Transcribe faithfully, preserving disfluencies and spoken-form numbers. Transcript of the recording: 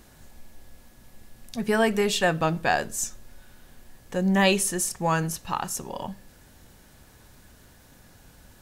I feel like they should have bunk beds. The nicest ones possible.